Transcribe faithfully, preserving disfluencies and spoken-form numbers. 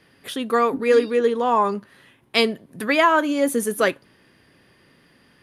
actually grow really, really long. And the reality is, is it's like,